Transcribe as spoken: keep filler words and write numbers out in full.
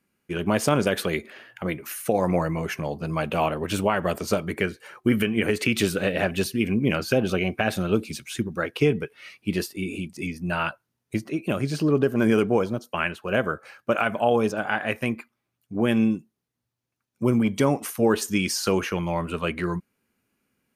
Like my son is actually, I mean, far more emotional than my daughter, which is why I brought this up, because we've been, you know, his teachers have just even, you know, said it's like ain't passionate. Look, he's a super bright kid, but he just, he, he he's not, he's, you know, he's just a little different than the other boys, and that's fine. It's whatever. But I've always, I, I think when, when we don't force these social norms of like, you're